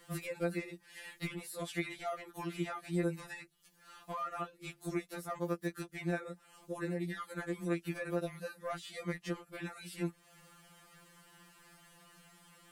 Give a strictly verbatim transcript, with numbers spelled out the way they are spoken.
என்பது டென்னிஸ் ஆஸ்திரேலியாவின் கொள்கையாக இருந்தது. ஆனால் இக்குறித்த சம்பவத்துக்கு பின்னர் உடனடியாக நடைமுறைக்கு வருவதாக ரஷ்யா மற்றும் பெலாரஸின்